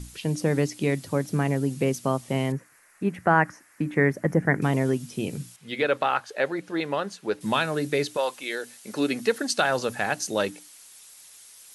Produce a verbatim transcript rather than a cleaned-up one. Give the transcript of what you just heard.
service geared towards minor league baseball fans. Each box features a different minor league team. You get a box every three months with minor league baseball gear, including different styles of hats like